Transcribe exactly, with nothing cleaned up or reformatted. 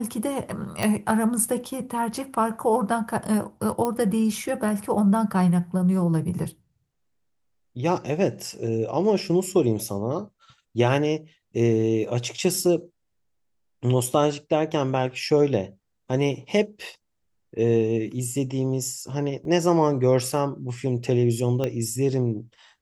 Belki de e, aramızdaki tercih farkı oradan ka- e, e, orada değişiyor. Belki ondan kaynaklanıyor olabilir. Ya evet, e, ama şunu sorayım sana. Yani e, açıkçası nostaljik derken belki şöyle. Hani hep e, izlediğimiz, hani ne zaman görsem bu film televizyonda izlerim